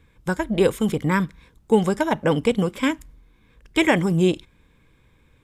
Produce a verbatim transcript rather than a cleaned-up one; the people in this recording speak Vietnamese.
và các địa phương Việt Nam cùng với các hoạt động kết nối khác. Kết luận hội nghị,